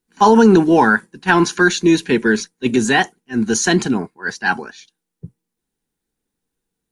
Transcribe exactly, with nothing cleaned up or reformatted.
Following the war, the town's first newspapers, "The Gazette" and "The Sentinel" were established.